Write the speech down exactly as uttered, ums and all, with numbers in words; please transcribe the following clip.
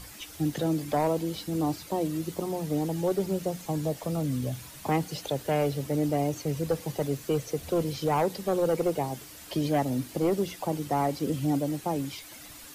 entrando dólares no nosso país e promovendo a modernização da economia. Com essa estratégia, o B N D E S ajuda a fortalecer setores de alto valor agregado, que geram empregos de qualidade e renda no país,